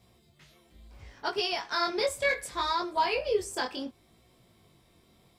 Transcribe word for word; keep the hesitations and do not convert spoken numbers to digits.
Okay, um, Mister Tom, why are you sucking?